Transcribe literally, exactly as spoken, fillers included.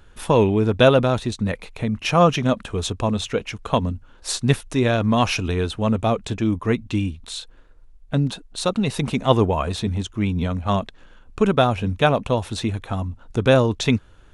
Foal, with a bell about his neck, came charging up to us upon a stretch of common, sniffed the air martially as one about to do great deeds, and, suddenly thinking otherwise in his green young heart, put about and galloped off as he had come, the bell tinkling.